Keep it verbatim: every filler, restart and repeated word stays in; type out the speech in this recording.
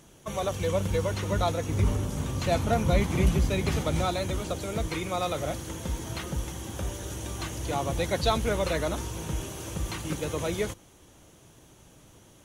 वाला flavour flavour sugar डाल रखी थी, सैफरन वाइट ग्रीन जिस तरीके से बनने वाला है। देखो सबसे पहले ग्रीन वाला लग रहा है, क्या बात है, कच्चा आम फ्लेवर रहेगा ना। ठीक है तो भाई ये